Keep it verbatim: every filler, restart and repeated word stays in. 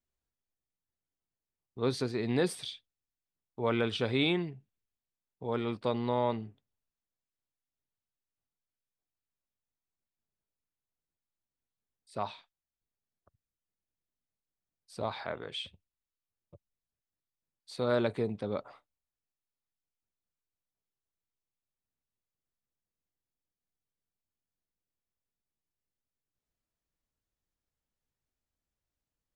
بص يا سيدي، النسر ولا الشاهين ولا الطنان؟ صح. صح يا باشا. سؤالك انت بقى.